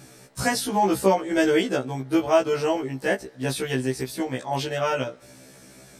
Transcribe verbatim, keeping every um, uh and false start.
très souvent de forme humanoïde, donc deux bras, deux jambes, une tête. Bien sûr, il y a des exceptions, mais en général,